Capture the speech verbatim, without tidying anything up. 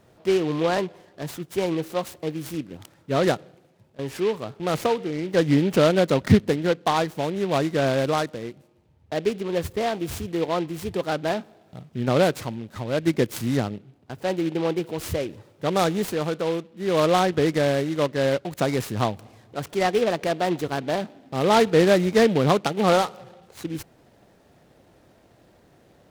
即au moins un soutien à une force invisible。有一日 un jour 咁啊，修道院嘅院長咧就決定去拜訪呢位嘅拉比。L'abbé du monastère décide de rendre visite au rabbin。然後咧尋求一啲嘅指引。afin de lui demander conseil。咁啊，於是去到呢個拉比嘅呢個嘅屋仔嘅時候 ，lorsqu'il arrive à la cabane du rabbin， 啊拉比咧已經喺門口等佢啦。